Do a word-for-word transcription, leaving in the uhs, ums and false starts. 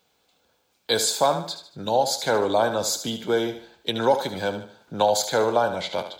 Es fand North Carolina Speedway in Rockingham, North Carolina statt.